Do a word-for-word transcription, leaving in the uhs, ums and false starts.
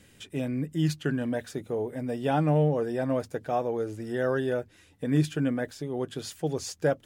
in eastern New Mexico. And the Llano or the Llano Estacado is the area in eastern New Mexico which is full of steppe